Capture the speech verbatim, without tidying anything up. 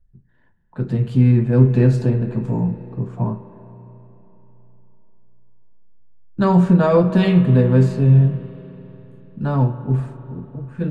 Porque eu tenho que ver o texto ainda que eu vou, que eu vou falar. Não, o final eu tenho, que daí vai ser. Não, o, o, o final.